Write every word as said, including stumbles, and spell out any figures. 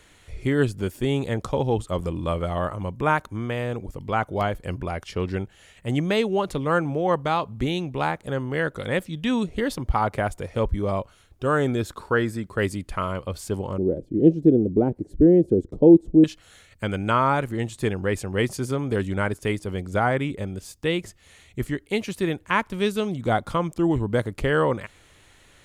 Here's the thing, and co-host of the Love Hour. I'm a black man with a black wife and black children, and you may want to learn more about being black in America. And if you do, here's some podcasts to help you out during this crazy, crazy time of civil unrest. If you're interested in the black experience, there's Code Switch and The Nod. If you're interested in race and racism, there's United States of Anxiety and The Stakes. If you're interested in activism, you got Come Through with Rebecca Carroll. And